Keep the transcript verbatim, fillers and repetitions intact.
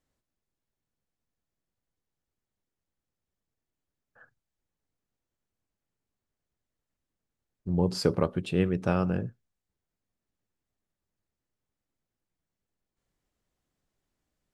Monta o seu próprio time e tal, né?